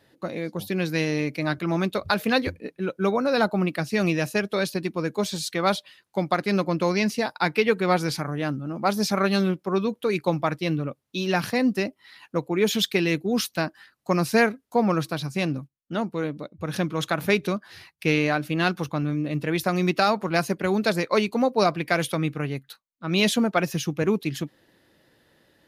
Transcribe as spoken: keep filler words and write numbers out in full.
eh, cuestiones de que en aquel momento, al final yo, lo, lo bueno de la comunicación y de hacer todo este tipo de cosas es que vas compartiendo con tu audiencia aquello que vas desarrollando, ¿no? Vas desarrollando el producto y compartiéndolo. Y la gente, lo curioso es que le gusta conocer cómo lo estás haciendo, ¿no? Por, por ejemplo, Óscar Feito, que al final, pues cuando entrevista a un invitado, pues le hace preguntas de, oye, ¿cómo puedo aplicar esto a mi proyecto? A mí eso me parece súper útil, súper